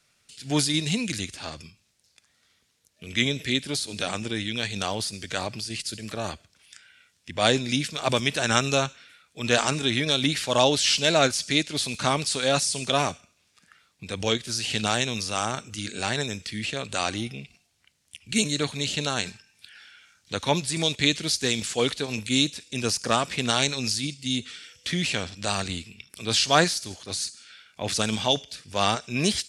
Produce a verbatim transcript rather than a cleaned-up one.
wo sie ihn hingelegt haben. Nun gingen Petrus und der andere Jünger hinaus und begaben sich zu dem Grab. Die beiden liefen aber miteinander, und der andere Jünger lief voraus schneller als Petrus und kam zuerst zum Grab. Und er beugte sich hinein und sah die leinenen Tücher daliegen, ging jedoch nicht hinein. Da kommt Simon Petrus, der ihm folgte, und geht in das Grab hinein und sieht die Tücher daliegen. Und das Schweißtuch, das auf seinem Haupt war, nicht